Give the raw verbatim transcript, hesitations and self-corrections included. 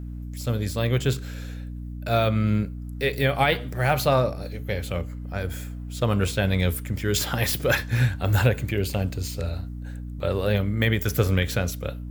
some of these languages. Um, it, you know, I perhaps I'll okay. So I have some understanding of computer science, but I'm not a computer scientist. Uh, but you know, maybe this doesn't make sense, but.